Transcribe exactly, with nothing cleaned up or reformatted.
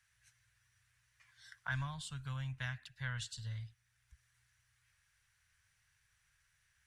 I'm also going back to Paris today.